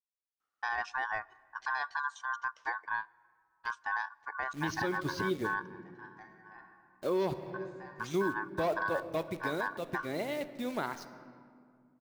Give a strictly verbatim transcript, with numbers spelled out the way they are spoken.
Missão Impossível. Oh, no to, to, Top Gun, Top Gun é filmaço.